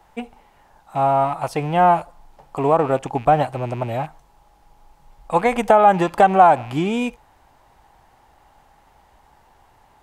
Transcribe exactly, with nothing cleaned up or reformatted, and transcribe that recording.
uh, asingnya keluar udah cukup banyak teman-teman ya. Oke, kita lanjutkan lagi.